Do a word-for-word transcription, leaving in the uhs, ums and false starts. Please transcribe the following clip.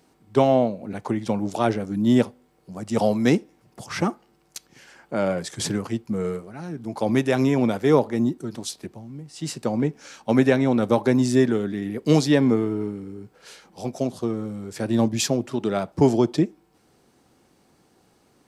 dans la collection, dans l'ouvrage à venir, on va dire en mai prochain, euh, parce que c'est le rythme. Euh, voilà. Donc en mai dernier, on avait organisé. Euh, non, c'était pas en mai. Si, c'était en mai. En mai dernier, on avait organisé le, les onzièmes euh, rencontres euh, Ferdinand Buisson autour de la pauvreté.